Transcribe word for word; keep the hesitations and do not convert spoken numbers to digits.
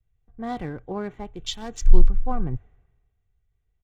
matter or affect a child's school performance.